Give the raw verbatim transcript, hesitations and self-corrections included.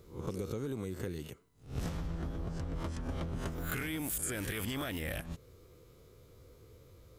подготовили мои коллеги. Крым в центре внимания.